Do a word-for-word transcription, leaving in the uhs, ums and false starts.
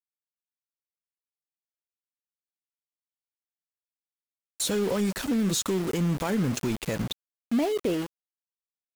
So are you covering the school environment weekend? Maybe.